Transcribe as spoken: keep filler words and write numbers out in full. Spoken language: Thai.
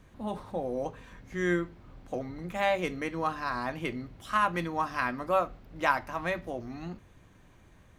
โอ้โฮคือผมแค่เห็นเมนูอาหารเห็นภาพเมนูอาหารมันก็อยากทำให้ผม